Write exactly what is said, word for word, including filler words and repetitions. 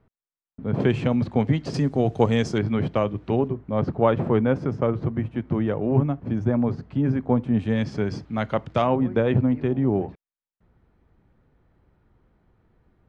Nós fechamos com vinte e cinco ocorrências no estado todo, nas quais foi necessário substituir a urna. Fizemos quinze contingências na capital e dez no interior.